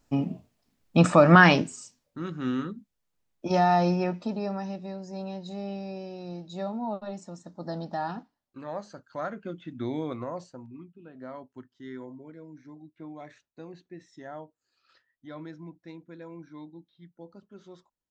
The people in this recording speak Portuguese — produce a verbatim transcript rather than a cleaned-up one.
informais. Uhum. E aí eu queria uma reviewzinha de, de Omori, se você puder me dar. Nossa, claro que eu te dou. Nossa, muito legal, porque o Amor é um jogo que eu acho tão especial e ao mesmo tempo ele é um jogo que poucas pessoas